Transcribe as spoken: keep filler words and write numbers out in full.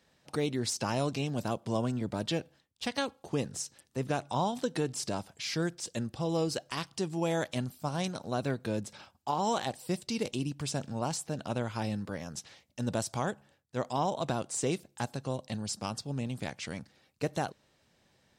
Upgrade your style game without blowing your budget? Check out Quince. They've got all the good stuff, shirts and polos, activewear, and fine leather goods, all at fifty to eighty percent less than other high-end brands. And the best part? They're all about safe, ethical, and responsible manufacturing. Get that